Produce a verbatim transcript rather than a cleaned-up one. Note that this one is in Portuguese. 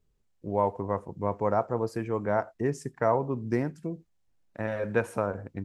o álcool vai evaporar para você jogar esse caldo dentro é, dessa,